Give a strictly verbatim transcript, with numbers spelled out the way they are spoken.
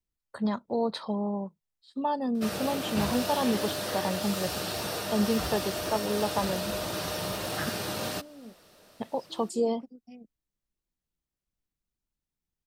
그냥 '어 저 수많은 팀원 중에 한 사람이고 싶다.'라는 생각이 들었어요. 엔딩 크레딧 딱 올라가면 오. 그냥 '어 저기에' 신기해.